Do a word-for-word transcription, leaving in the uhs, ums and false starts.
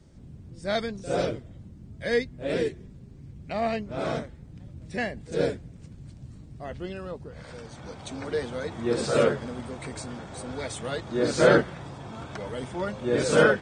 seven, seven, eight, eight, nine, nine, ten, ten. All right, bring it in real quick. So what, two more days, right? Yes, sir. And then we go kick some, some west, right? Yes, sir. You all ready for it? Yes, sir.